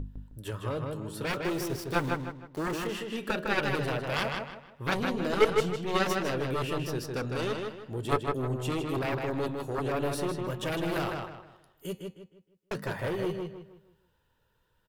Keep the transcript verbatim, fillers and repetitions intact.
जहां दूसरा कोई सिस्टम कोशिश भी करता रह जाता, वहीं नए जीपीएस नेविगेशन सिस्टम ने मुझे ऊंचे इलाकों में खो जाने से बचा लिया। एक है ये